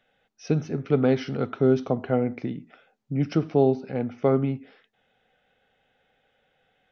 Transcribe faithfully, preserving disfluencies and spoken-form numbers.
Since inflammation occurs concurrently, neutrophils and foamy